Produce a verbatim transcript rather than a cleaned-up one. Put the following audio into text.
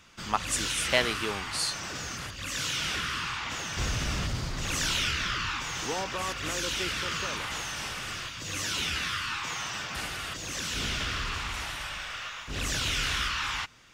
Macht sie fertig, Jungs. Warbird meldet sich zur Stelle.